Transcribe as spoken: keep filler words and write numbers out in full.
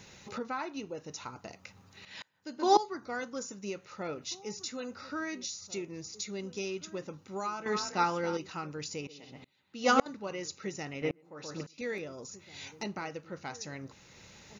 provide you with a topic. The goal, regardless of the approach, is to encourage students to engage with a broader scholarly conversation beyond what is presented in course materials and by the professor in